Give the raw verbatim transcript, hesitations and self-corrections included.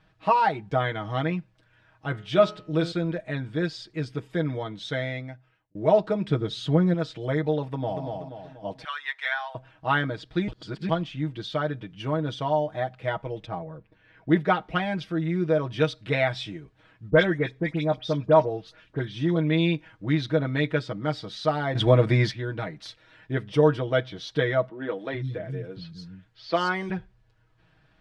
Hi, Dinah honey. I've just listened, and this is the thin one saying, welcome to the swingin'est label of them all. Them all. I'll tell you, gal, I am as pleased as punch you've decided to join us all at Capitol Tower. We've got plans for you that'll just gas you. Better get picking up some doubles, because you and me, we's gonna make us a mess of sides one of these here nights. If George'll let you stay up real late, that is. Signed,